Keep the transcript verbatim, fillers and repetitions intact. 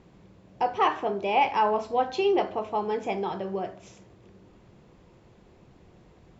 apart from that I was watching the performance and not the words